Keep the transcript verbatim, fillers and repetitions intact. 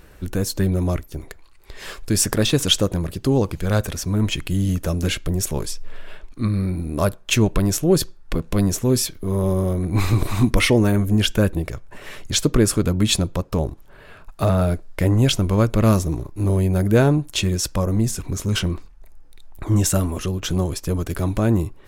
летает сюда именно маркетинг. То есть сокращается штатный маркетолог, оператор, эс эм эм-щик, и там дальше понеслось. От чего понеслось? Понеслось, э, пошел, наверное, внештатников. И что происходит обычно потом? А, конечно, бывает по-разному, но иногда через пару месяцев мы слышим не самые уже лучшие новости об этой компании,